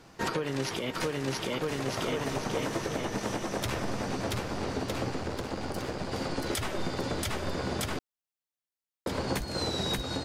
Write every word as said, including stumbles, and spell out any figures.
Quit in this game, quit in this game, quit in this game, in this game, in this game.